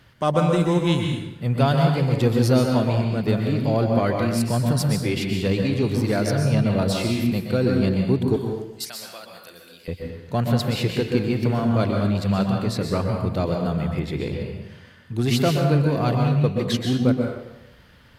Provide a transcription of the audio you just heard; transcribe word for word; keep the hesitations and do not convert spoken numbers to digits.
पाबंदी होगी। इम्कान है कि मुजव्वज़ा कौमी हिम्मत अमली ऑल पार्टीज कॉन्फ्रेंस में पेश की जाएगी, जो वज़ीर आज़म मियां नवाज शरीफ ने कल यानी बुध को इस्लामाबाद में तलब की है। कॉन्फ्रेंस में शिरकत के लिए तमाम पार्लिमानी जमातों के सरबराहों को दावतनामे भेजे गए हैं। गुज़िश्ता मंगल को आर्मी पब्लिक स्कूल पर